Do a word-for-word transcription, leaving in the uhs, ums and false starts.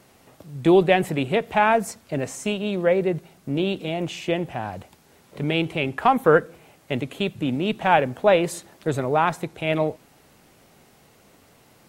dual density hip pads, and a C E rated knee and shin pad. To maintain comfort and to keep the knee pad in place, there's an elastic panel